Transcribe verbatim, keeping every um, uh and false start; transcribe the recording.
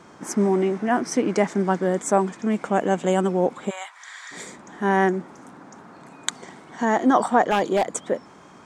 this morning. I've been absolutely deafened by bird song. It's been really quite lovely on the walk here. Um, uh, not quite light yet, but